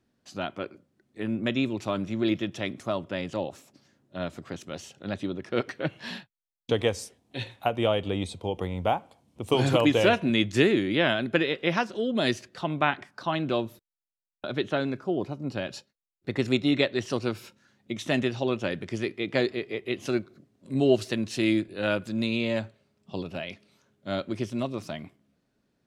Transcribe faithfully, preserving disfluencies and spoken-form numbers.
to that, but in medieval times, you really did take twelve days off uh, for Christmas, unless you were the cook. I guess at the Idler, you support bringing back the full twelve we days. We certainly do, yeah. But it, it has almost come back kind of of its own accord, hasn't it? Because we do get this sort of extended holiday, because it it, go, it, it sort of morphs into uh, the New Year holiday, uh, which is another thing.